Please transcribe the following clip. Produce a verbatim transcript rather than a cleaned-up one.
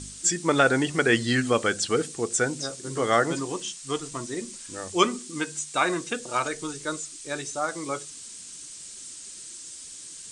Sieht man leider nicht mehr, der Yield war bei zwölf Prozent. Ja, wenn, überragend. Wenn du rutscht, wird es man sehen. Ja. Und mit deinem Tipp, Radek, muss ich ganz ehrlich sagen, läuft